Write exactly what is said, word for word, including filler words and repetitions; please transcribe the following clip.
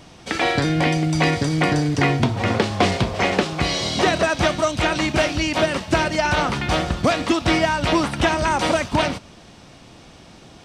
De Radio Bronca libre y libertaria, en tu dial busca la frecuencia.